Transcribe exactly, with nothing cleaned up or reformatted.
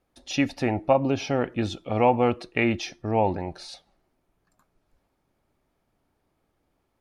Chieftain publisher is Robert H. Rawlings.